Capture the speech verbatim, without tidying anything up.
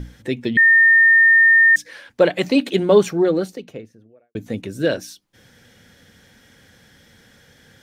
think that, but I think in most realistic cases, what I would think is this.